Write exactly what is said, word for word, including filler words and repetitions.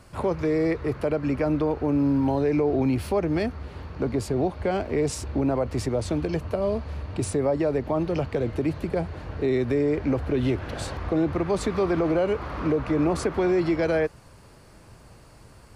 De estar aplicando un modelo uniforme, lo que se busca es una participación del Estado que se vaya adecuando a las características eh, de los proyectos, con el propósito de lograr lo que no se puede llegar a